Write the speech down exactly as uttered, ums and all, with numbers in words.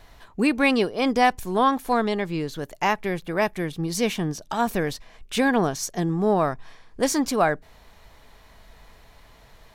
We bring you in-depth, long-form interviews with actors, directors, musicians, authors, journalists, and more. Listen to our